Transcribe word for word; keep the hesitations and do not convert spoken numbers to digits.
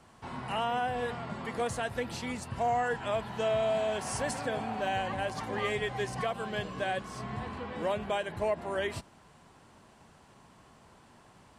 Uh, because I think she's part of the system that has created this government that's run by the corporation.